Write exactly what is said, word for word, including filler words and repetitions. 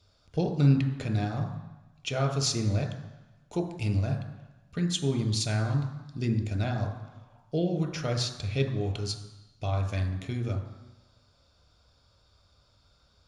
Portland Canal, Jarvis Inlet, Cook Inlet, Prince William Sound, Lynn Canal, all were traced to headwaters by Vancouver.